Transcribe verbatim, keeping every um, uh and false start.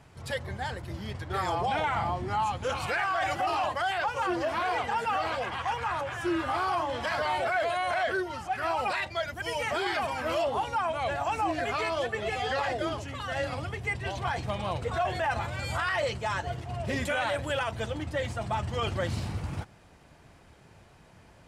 Technicality can hit the no, damn wall. No, no, no. That way the ball, man. Hold on, hold on, hold on. See how? Hey, hey, he was gone. That made the full ball. Hold on, hold on. Let me get, let me get this right, Gucci. Let me get this right. Come on. It don't matter how he got it. He turn that wheel out, because let me tell you something about grudge racing.